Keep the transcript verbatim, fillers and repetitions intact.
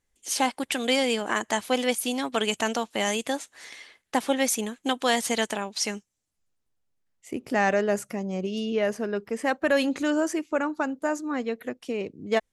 Ya escucho un ruido y digo, ah, ta, fue el vecino porque están todos pegaditos. Ta, fue el vecino, no puede ser otra opción. Sí, claro, las cañerías o lo que sea, pero incluso si fuera un fantasma, yo creo que ya